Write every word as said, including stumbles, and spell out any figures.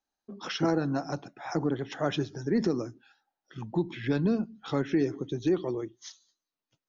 Хшараны аҭыԥҳа агәра рыҿҳәашаз данриҭалак, ргәы ԥжәаны рхаҿы еиқәаҵәаӡа иҟалоит.